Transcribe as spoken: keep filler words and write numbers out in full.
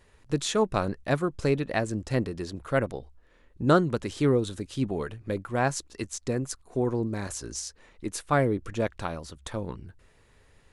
That Chopin ever played it as intended is incredible. None but the heroes of the keyboard may grasp its dense chordal masses, its fiery projectiles of tone.